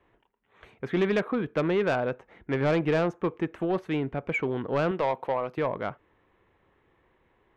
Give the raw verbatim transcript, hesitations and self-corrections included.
Jag skulle vilja skjuta med geväret, men vi har en gräns på upp till två svin per person och en dag kvar att jaga.